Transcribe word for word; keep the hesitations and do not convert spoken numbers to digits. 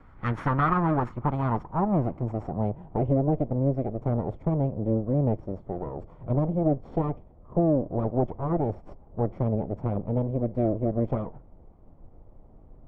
And so not only was he putting out his own music consistently, but he would look at the music at the time that was trending and do remixes for those. And then he would check who, like which artists were trending at the time, and then he would do, he would reach out